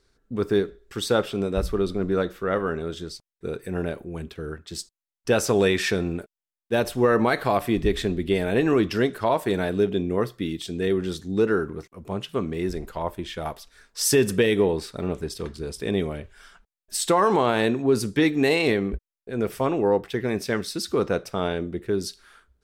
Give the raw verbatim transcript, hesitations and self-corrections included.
with the perception that that's what it was going to be like forever. And it was just the internet winter, just desolation. That's where my coffee addiction began. I didn't really drink coffee, and I lived in North Beach, and they were just littered with a bunch of amazing coffee shops. Sid's Bagels. I don't know if they still exist. Anyway, Starmine was a big name in the fun world, particularly in San Francisco at that time, because